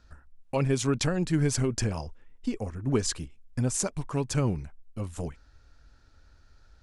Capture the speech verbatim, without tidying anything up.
On his return to his hotel, he ordered whiskey in a sepulchral tone of voice.